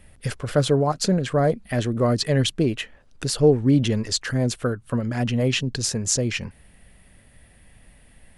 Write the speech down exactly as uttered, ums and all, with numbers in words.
If Professor Watson is right as regards inner speech, this whole region is transferred from imagination to sensation.